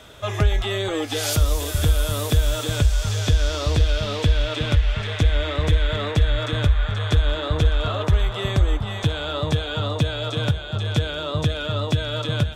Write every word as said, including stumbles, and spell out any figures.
I'll bring you down, down, down, down, down, down, down, down, down, down. I'll bring you down, down, down, down, down, down.